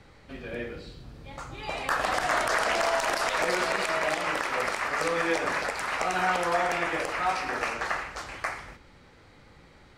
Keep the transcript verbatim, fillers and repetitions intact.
Thank you to Avis. Yes. Avis is wonderful. It really is. I don't know how we're all going to get a copy of this.